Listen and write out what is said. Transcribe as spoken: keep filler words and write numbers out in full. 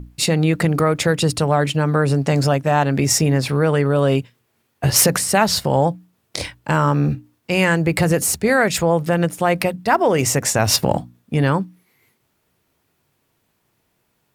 You can grow churches to large numbers and things like that and be seen as really, really uh, successful. Um, and because it's spiritual, then it's like a doubly successful, you know?